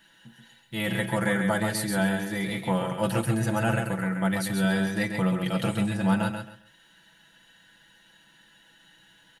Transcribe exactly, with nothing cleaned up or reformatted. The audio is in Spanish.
eh, recorrer varias ciudades de Ecuador, otro fin de semana recorrer varias ciudades de Colombia, otro fin de semana